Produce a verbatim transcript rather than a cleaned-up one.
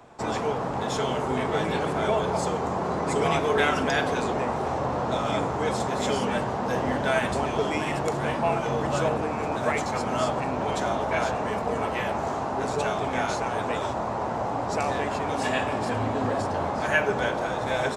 It's showing who you identify with. So, so when you go down to baptism, uh, it's, it's showing that, that you're dying to the old man, right? That you're coming up, a child of God, and being born again as a child of God. Salvation. I have to baptize. Yeah.